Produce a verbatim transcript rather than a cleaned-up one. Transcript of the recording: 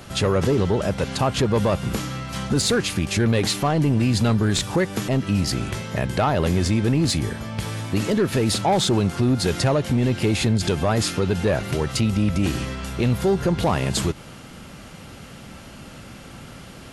which are available at the touch of a button. The search feature makes finding these numbers quick and easy, and dialing is even easier. The interface also includes a telecommunications device for the deaf, or T D D, in full compliance with